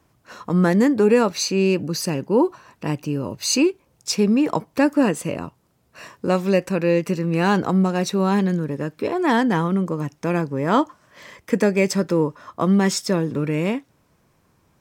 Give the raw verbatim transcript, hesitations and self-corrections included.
엄마는 노래 없이 못 살고 라디오 없이 재미없다고 하세요. 러브레터를 들으면 엄마가 좋아하는 노래가 꽤나 나오는 것 같더라고요. 그 덕에 저도 엄마 시절 노래